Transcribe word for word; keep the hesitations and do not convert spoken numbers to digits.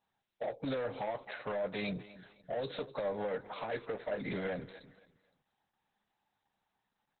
Popular hot rodding also covered high-profile events.